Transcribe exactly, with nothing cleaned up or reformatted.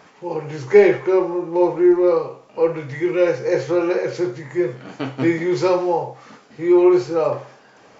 Oh, this guy come more flavor on the chicken rice as well as extra chicken. They use some more. He always laugh.